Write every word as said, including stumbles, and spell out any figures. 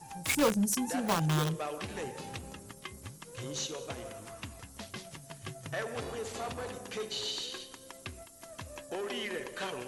是有什么心机玩吗？ọba orílẹ̀ kì í ṣe ọba ìlú. ẹ wo ìwé Sámúẹ́lì kejì orí rẹ̀ karùn-ún